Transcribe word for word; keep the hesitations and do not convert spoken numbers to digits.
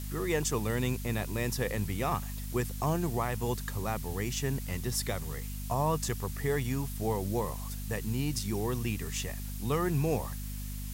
experiential learning in Atlanta and beyond with unrivaled collaboration and discovery, all to prepare you for a world that needs your leadership. Learn more